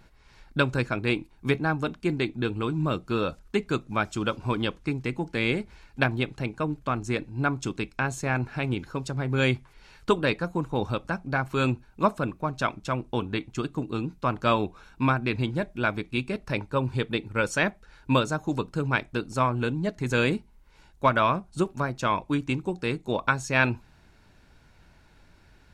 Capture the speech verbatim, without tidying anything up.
Đồng thời khẳng định Việt Nam vẫn kiên định đường lối mở cửa, tích cực và chủ động hội nhập kinh tế quốc tế, đảm nhiệm thành công toàn diện năm Chủ tịch a sê an hai nghìn không trăm hai mươi, thúc đẩy các khuôn khổ hợp tác đa phương, góp phần quan trọng trong ổn định chuỗi cung ứng toàn cầu, mà điển hình nhất là việc ký kết thành công Hiệp định rờ xê e pê, mở ra khu vực thương mại tự do lớn nhất thế giới. Qua đó, giúp vai trò uy tín quốc tế của a sê an